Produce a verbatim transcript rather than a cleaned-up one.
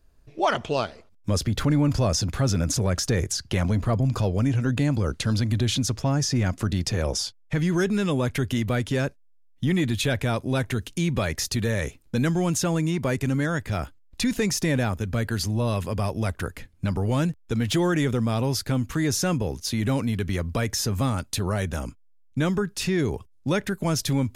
What a play. Must be twenty-one plus and present in select states. Gambling problem? Call one eight hundred gambler. Terms and conditions apply. See app for details. Have you ridden an electric e-bike yet? You need to check out Lectric E-Bikes today, the number one selling e-bike in America. Two things stand out that bikers love about Lectric. Number one, the majority of their models come pre-assembled, so you don't need to be a bike savant to ride them. Number two, Lectric wants to empower